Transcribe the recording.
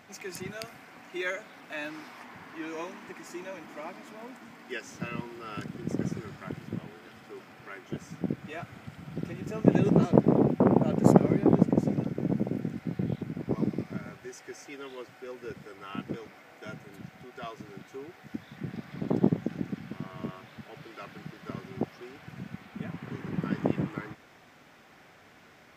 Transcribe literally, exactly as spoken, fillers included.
This casino here, and you own the casino in Prague as well? Yes, I own uh, King's Casino in Prague as well. We have two branches. Yeah. Can you tell me a little about, about the story of this casino? Well, uh, this casino was built at, and I built that in two thousand two.